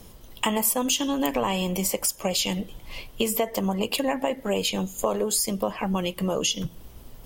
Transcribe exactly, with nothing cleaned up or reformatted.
An assumption underlying this expression is that the molecular vibration follows simple harmonic motion.